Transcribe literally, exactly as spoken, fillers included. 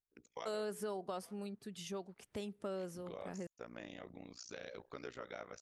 Claro, Puzzle, gosto muito de jogo que tem puzzle pra gosto também. Alguns, é, eu- quando eu jogava